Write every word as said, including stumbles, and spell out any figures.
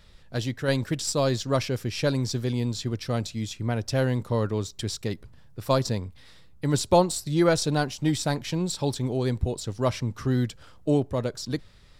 as Ukraine criticised Russia for shelling civilians who were trying to use humanitarian corridors to escape the fighting. In response, the U S announced new sanctions, halting all imports of Russian crude oil products.